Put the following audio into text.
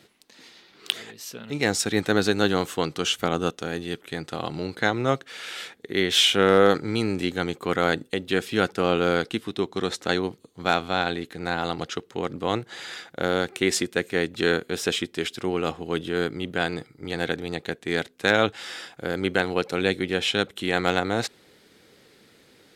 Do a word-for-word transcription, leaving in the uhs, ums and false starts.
Először. Igen, szerintem ez egy nagyon fontos feladata egyébként a munkámnak, és mindig, amikor egy fiatal kifutókorosztályúvá válik nálam a csoportban, készítek egy összesítést róla, hogy miben, milyen eredményeket ért el, miben volt a legügyesebb, kiemelem ezt.